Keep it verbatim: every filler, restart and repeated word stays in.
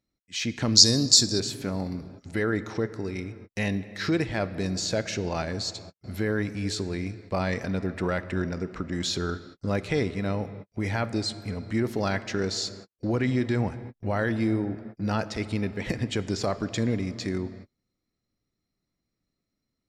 she comes into this film very quickly and could have been sexualized very easily by another director, another producer. Like, hey, you know, we have this, you know, beautiful actress. What are you doing? Why are you not taking advantage of this opportunity to